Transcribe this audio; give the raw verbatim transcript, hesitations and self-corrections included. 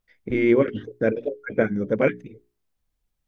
Y bueno, estaré contactando, ¿te parece?